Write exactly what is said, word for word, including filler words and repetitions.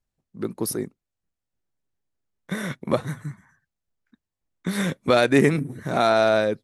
بين قوسين. بعدين